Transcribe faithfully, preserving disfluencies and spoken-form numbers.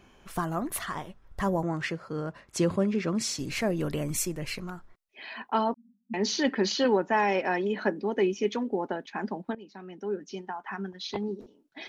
珐琅彩它往往是和结婚这种喜事儿有联系的，是吗？呃是，可是我在呃一很多的一些中国的传统婚礼上面都有见到他们的身影。